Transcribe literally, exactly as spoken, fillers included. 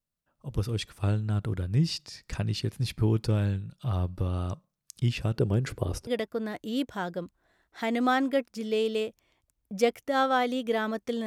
Ob es euch gefallen hat oder nicht, kann ich jetzt nicht beurteilen, aber ich hatte meinen Spaß. കിടക്കുന്ന ഈ ഭാഗം ഹനുമാൻഗഡ് ജില്ലയിലെ ജഗ്താവാലി ഗ്രാമത്തിൽ